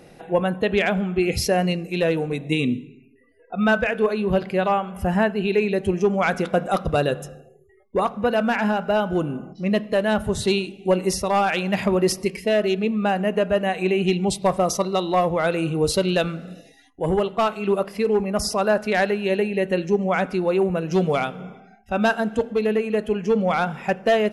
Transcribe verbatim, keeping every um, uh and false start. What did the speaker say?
ومن تبعهم بإحسان إلى يوم الدين. أما بعد أيها الكرام، فهذه ليلة الجمعة قد أقبلت، وأقبل معها باب من التنافس والإسراع نحو الاستكثار مما ندبنا إليه المصطفى صلى الله عليه وسلم، وهو القائل: أكثروا من الصلاة علي ليلة الجمعة ويوم الجمعة. فما أن تقبل ليلة الجمعة حتى